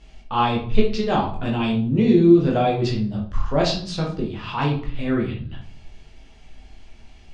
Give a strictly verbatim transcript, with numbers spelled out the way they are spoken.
I picked it up, and I knew that I was in the presence of the Hyperion.